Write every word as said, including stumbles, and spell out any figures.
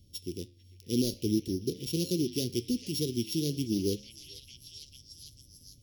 È morto YouTube e sono caduti anche tutti i servizi di Google.